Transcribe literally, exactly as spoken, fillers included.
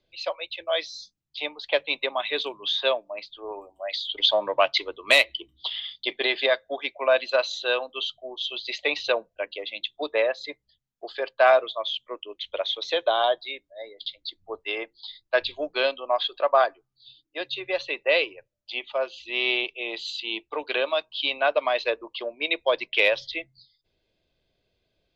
inicialmente nós tínhamos que atender uma resolução, uma, instru, uma instrução normativa do M E C, que prevê a curricularização dos cursos de extensão, para que a gente pudesse ofertar os nossos produtos para a sociedade, né, e a gente poder estar tá divulgando o nosso trabalho. Eu tive essa ideia de fazer esse programa, que nada mais é do que um mini podcast,